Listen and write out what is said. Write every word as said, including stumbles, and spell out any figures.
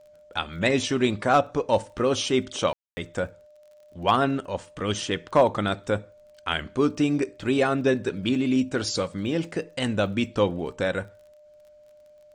A measuring cup of Pro-Shaped chocolate. One of Pro-Shaped coconut. I'm putting three hundred milliliters of milk and a bit of water.